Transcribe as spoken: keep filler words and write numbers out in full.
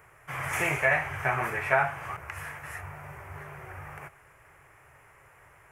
Sim, quer? Então vamos deixar.